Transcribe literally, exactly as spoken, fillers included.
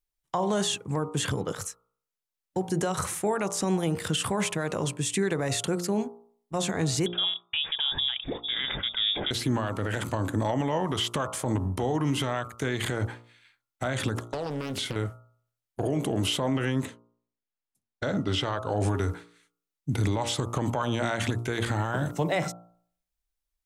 Alles wordt beschuldigd. Op de dag voordat Sanderink geschorst werd als bestuurder bij Strukton, was er een zit... zestien maart bij de rechtbank in Almelo, de start van de bodemzaak tegen eigenlijk alle mensen rondom Sanderink. Hè, de zaak over de, de lastercampagne eigenlijk tegen haar. Van Echt.